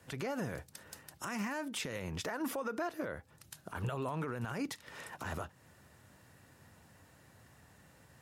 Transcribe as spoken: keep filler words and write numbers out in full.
together. I have changed, and for the better. I'm no longer a knight. I have a